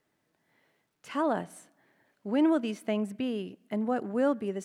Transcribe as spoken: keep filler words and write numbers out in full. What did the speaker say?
Tell us, when will these things be, and what will be the